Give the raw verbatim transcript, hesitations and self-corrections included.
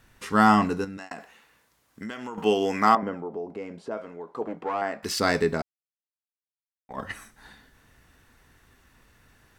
round, and then that memorable, not memorable Game seven where Kobe Bryant decided uh, more.